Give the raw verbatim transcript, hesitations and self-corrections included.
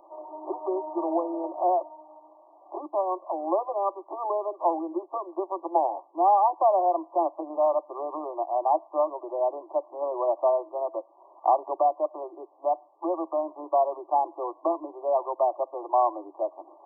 This bait's going to weigh in at two pounds, eleven ounces, two eleven, or we're going to do something different tomorrow. No, I thought I had them kind of figured out up the river, and, and I struggled today. I didn't catch nearly what I thought I was going to, but I'll go back up there. It's, that river burns me about every time, so it's burnt me today. I'll go back up there tomorrow and maybe catch them.